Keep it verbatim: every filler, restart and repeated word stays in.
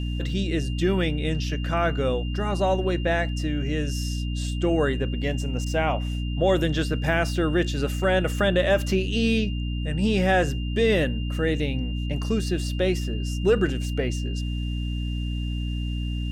what he is doing in Chicago draws all the way back to his story that begins in the South. More than just a pastor, Rich is a friend, a friend of F T E, and he has been creating inclusive spaces, liberative spaces,